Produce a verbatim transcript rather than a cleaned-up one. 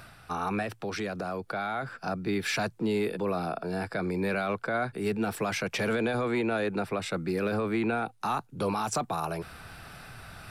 Máme v požiadavkách, aby v šatni bola nejaká minerálka, jedna fľaša červeného vína, jedna fľaša bieleho vína a domáca pálenka.